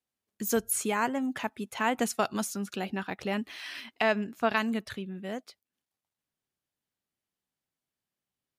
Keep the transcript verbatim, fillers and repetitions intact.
sozialem Kapital, das Wort musst du uns gleich noch erklären, ähm, vorangetrieben wird?